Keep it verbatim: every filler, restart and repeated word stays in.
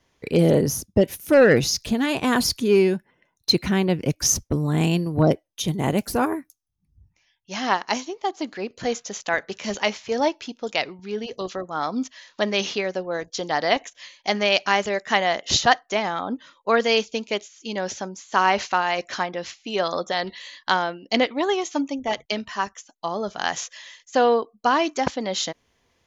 is. But first, can I ask you to kind of explain what genetics are? Yeah, I think that's a great place to start because I feel like people get really overwhelmed when they hear the word genetics and they either kind of shut down or they think it's, you know, some sci-fi kind of field. And um, and it really is something that impacts all of us. So by definition,